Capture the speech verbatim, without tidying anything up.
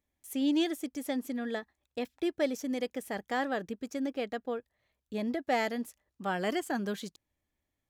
Senior സിറ്റിസൻസിനുള്ള FD. പലിശ നിരക്ക് സർക്കാർ വർദ്ധിപ്പിച്ചെന്ന് കേട്ടപ്പോൾ എൻറെ പെരന്റ്സ് വളരെ സന്തോഷിച്ചു.